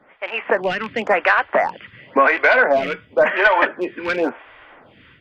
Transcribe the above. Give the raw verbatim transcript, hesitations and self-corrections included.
And he said, well, I don't think I got that. Well, he better have it. But, you know, when his